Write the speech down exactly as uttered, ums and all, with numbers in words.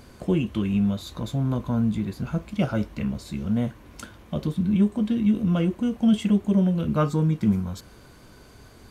濃いと言いますか、そんな感じですね。はっきり入ってますよね。あと、横で、まあ、よくよくこの白黒の画像を見てみます。